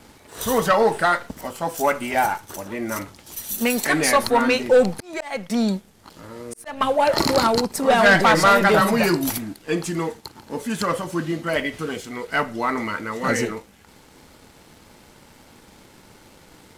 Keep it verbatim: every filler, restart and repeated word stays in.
So so o ka osofo de a odinam. Me nka sofo me obi adi. Se ma wa ku a wotu a wo pa so de mu yewu. Enti no official osofo din pra de to ne so no eboa no ma na ware no.